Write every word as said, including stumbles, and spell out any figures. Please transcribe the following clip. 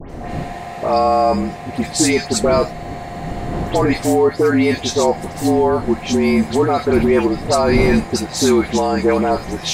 Um, you can see it's about twenty-four, thirty inches off the floor, which means we're not going to be able to tie into the sewage line going out to the